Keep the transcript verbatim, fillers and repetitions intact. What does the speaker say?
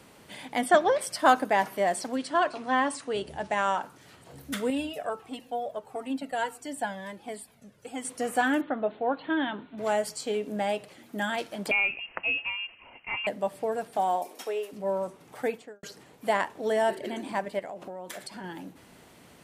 And so let's talk about this. We talked last week about we are people according to God's design. His His design from before time was to make night and day. Before the fall, we were creatures that lived and inhabited a world of time.